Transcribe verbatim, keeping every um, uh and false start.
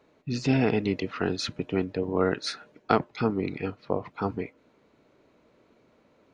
Is there any difference between the words upcoming and forthcoming?